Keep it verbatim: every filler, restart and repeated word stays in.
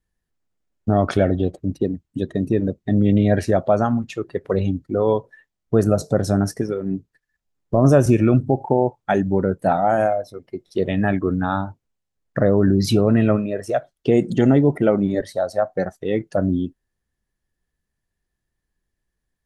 No, claro, yo te entiendo, yo te entiendo. En mi universidad pasa mucho que, por ejemplo, pues las personas que son, vamos a decirlo, un poco alborotadas o que quieren alguna revolución en la universidad, que yo no digo que la universidad sea perfecta ni